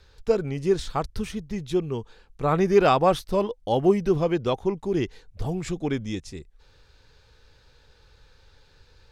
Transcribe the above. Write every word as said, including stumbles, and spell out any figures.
তার নিজের স্বার্থসিদ্ধির জন্য প্রাণীদের আবাসস্থল অবৈধভাবে দখল করে ধ্বংস করে দিয়েছে।